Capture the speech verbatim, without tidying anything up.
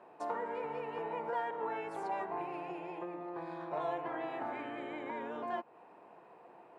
Spring that waits to be unrevealed.